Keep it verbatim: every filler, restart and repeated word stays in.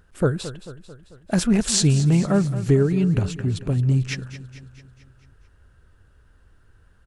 First, as we have seen, they are very industrious by nature.